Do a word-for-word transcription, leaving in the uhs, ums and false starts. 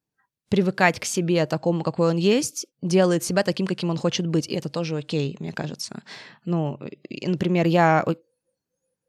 привыкать к себе такому, какой он есть, делает себя таким, каким он хочет быть, и это тоже окей, мне кажется. Ну, например, я